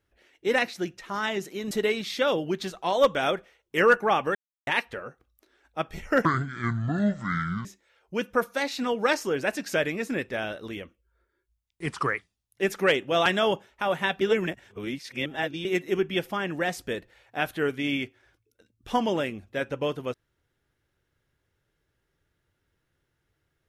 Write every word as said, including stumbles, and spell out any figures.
It actually ties in today's show, which is all about Eric Roberts, the actor, appearing in movies with professional wrestlers. That's exciting, isn't it, uh, Liam? It's great. It's great. Well, I know how happy it, it would be a fine respite after the pummeling that the both of us